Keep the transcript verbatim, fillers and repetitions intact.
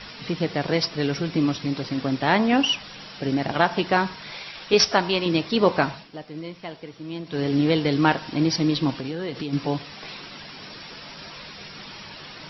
superficie terrestre en los últimos ciento cincuenta años, primera gráfica. Es también inequívoca la tendencia al crecimiento del nivel del mar en ese mismo periodo de tiempo.